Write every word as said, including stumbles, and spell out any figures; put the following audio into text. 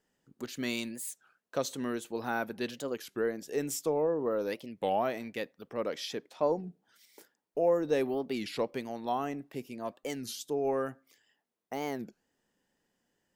which means customers will have a digital experience in store where they can buy and get the product shipped home, or they will be shopping online, picking up in store, and